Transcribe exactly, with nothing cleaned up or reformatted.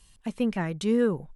I think I do.